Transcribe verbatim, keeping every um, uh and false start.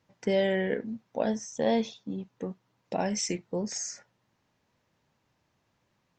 there was a heap of bicycles.